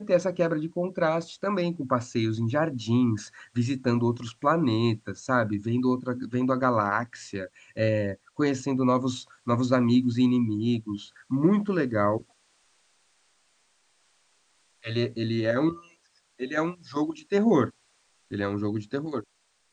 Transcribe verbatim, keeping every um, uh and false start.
ter essa quebra de contraste também, com passeios em jardins, visitando outros planetas, sabe? Vendo outra, vendo a galáxia, é, conhecendo novos, novos amigos e inimigos. Muito legal. Ele, ele é um, ele é um jogo de terror. Ele é um jogo de terror.